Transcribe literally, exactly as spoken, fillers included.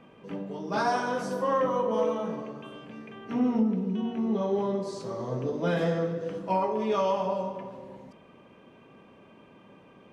will last for a while. Mm-hmm. Once on the land, are we all